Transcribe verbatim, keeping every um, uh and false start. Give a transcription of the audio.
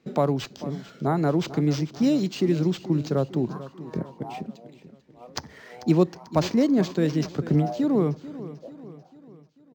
по-русски, да, на русском языке и через русскую литературу, в первую очередь. И вот последнее, что я здесь прокомментирую,